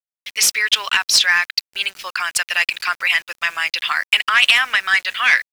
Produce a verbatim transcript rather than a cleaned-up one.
this spiritual, abstract, meaningful concept that I can comprehend with my mind and heart. And I am my mind and heart.